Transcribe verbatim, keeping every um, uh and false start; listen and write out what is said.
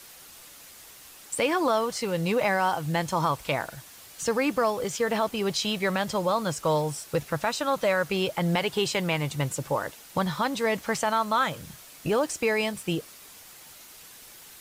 Say hello to a new era of mental health care. Cerebral is here to help you achieve your mental wellness goals with professional therapy and medication management support. one hundred percent online. You'll experience the